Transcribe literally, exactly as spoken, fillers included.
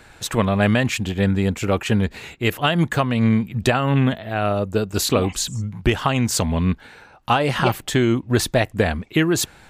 And I mentioned it in the introduction. If I'm coming down uh, the, the slopes yes. behind someone, I have yes. to respect them, irrespective